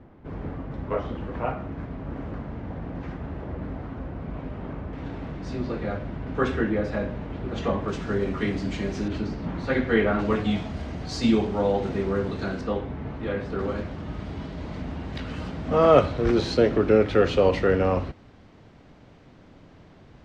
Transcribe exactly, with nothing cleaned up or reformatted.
Questions for Pat? Seems like a first period you guys had a strong first period and created some chances. Just second period on, what did you see overall that they were able to kind of tilt the ice their way? Uh, I just think we're doing it to ourselves right now.